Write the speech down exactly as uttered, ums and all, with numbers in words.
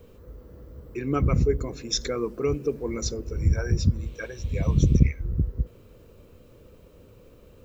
El mapa fue confiscado pronto por las autoridades militares de Austria.